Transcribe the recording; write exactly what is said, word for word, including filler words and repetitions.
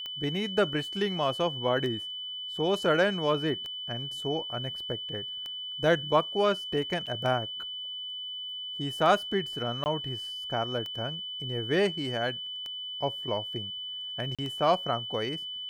beneath the bristling mass of bodies. So sudden was it, and so unexpected, that Buck was taken aback. He saw Spitz run out his scarlet tongue in a way he had of laughing, and he saw Francois